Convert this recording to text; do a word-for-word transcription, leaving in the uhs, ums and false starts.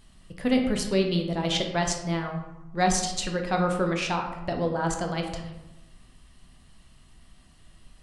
It couldn't persuade me that I should rest now, rest to recover from a shock that will last a lifetime.